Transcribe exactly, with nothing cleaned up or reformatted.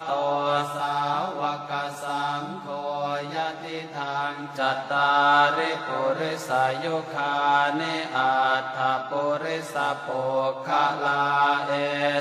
โตสาวกสังโฆยติทางจัตตาริปุริสายุคานิอัตถปุริสโภคะลาเอ